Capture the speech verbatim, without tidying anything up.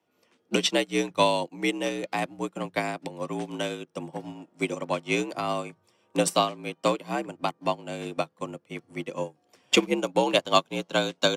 Đối với dương có miền nơi áp mũi con cá bằng room nơi tầm hôm video bỏ dương ơi nơi sau mình tối hai mình bắt bóng nơi bạc con hiệp video chúng hiện đồng bốn để từng ngọc như từ từ